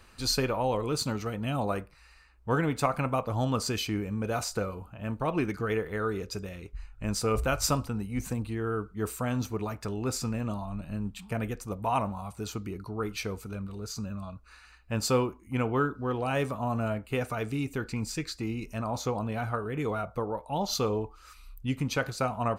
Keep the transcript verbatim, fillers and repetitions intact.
just say to all our listeners right now, like, we're going to be talking about the homeless issue in Modesto and probably the greater area today. And so if that's something that you think your your friends would like to listen in on and kind of get to the bottom of, this would be a great show for them to listen in on. And so, you know, we're we're live on uh, K F I V thirteen sixty and also on the iHeartRadio app, but we're also, you can check us out on our